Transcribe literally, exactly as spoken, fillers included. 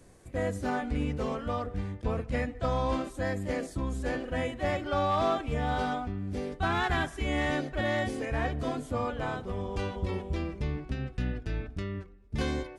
tristeza ni dolor, porque entonces Jesús, el Rey de Gloria, para siempre será el Consolador.